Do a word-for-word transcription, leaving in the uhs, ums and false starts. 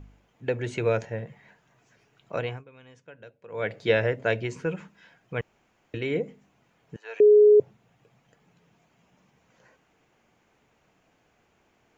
W C बात है। और यहाँ पे मैंने इसका डक प्रोवाइड किया है ताकि सिर्फ के लिए जरूरी